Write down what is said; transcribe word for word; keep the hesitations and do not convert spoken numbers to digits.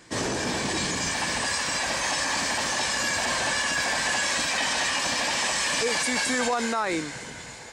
eight two two one nine.